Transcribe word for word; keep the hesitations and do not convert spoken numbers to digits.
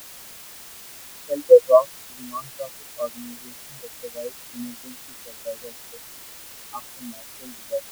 Shelter Rock is a non-profit organization that provides emergency survival kits after natural disasters.